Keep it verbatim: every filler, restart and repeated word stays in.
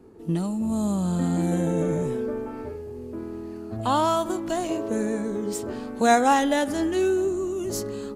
no more. All the papers where I let the news